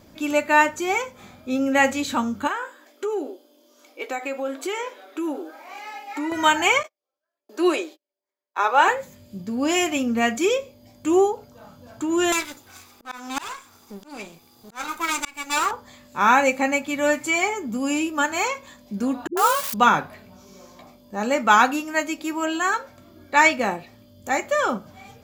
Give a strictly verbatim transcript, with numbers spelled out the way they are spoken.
কি লেখা আছে? ইংরাজি সংখ্যা টু। এটাকে বলছে টু। টু মানে দুই। আবার দুয়ের ইংরাজি টু, টু এর বাংলা দুই। ভালো করে দেখে নাও। আর এখানে কি রয়েছে? দুই মানে দুটো বাঘ। তাহলে বাঘ ইংরাজি কি বললাম? টাইগার, তাই তো?